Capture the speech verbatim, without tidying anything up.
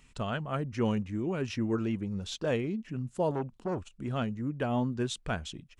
time I joined you as you were leaving the stage and followed close behind you down this passage.